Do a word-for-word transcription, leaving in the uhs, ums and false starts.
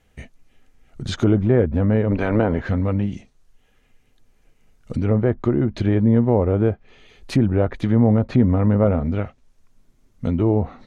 Och det skulle glädja mig om den människan var ni. Under de veckor utredningen varade tillbrakte vi många timmar med varandra. Men då